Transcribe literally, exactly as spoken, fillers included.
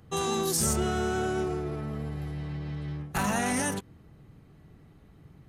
slow. I had